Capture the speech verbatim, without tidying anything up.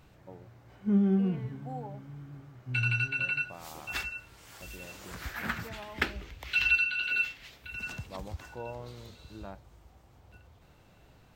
Oh. El búho. Epa. Vamos con la